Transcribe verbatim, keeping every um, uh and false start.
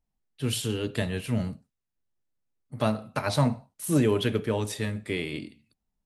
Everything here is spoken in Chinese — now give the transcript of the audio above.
就是感觉这种把打上自由这个标签给